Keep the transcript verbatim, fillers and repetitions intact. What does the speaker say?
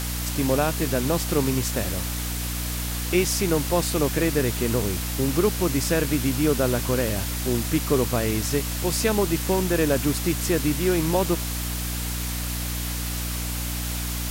stimolate dal nostro ministero. Essi non possono credere che noi, un gruppo di servi di Dio dalla Corea, un piccolo paese, possiamo diffondere la giustizia di Dio in modo